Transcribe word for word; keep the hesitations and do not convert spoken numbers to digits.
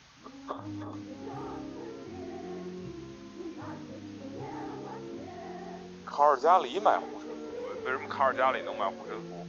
卡尔加里买护身符，为什么卡尔加里能买护身符？